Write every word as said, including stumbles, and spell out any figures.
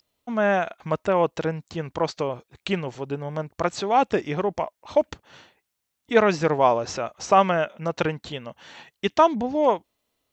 Саме Матео Трентін просто кинув в один момент працювати, і група хоп, і розірвалася саме на Трентіно. І там було